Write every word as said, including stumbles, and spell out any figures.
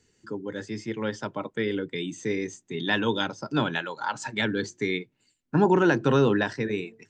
por así decirlo, esa parte de lo que dice este Lalo Garza. No, Lalo Garza, que habló este. No me acuerdo el actor de doblaje de, de